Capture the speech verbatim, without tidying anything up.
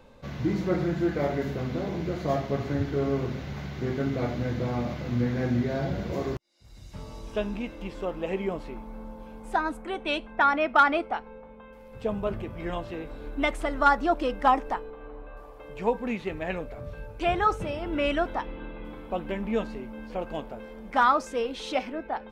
बीस परसेंट से टारगेट कम था, उनका साठ परसेंट वेतन काटने का निर्णय लिया है। और संगीत की स्वर लहरियों से सांस्कृतिक ताने बाने तक, चंबल के पीड़ों से नक्सलवादियों के गढ़ तक, झोपड़ी से महलों तक, ठेलों से मेलों तक, पगडंडियों से सड़कों तक, गांव से शहरों तक,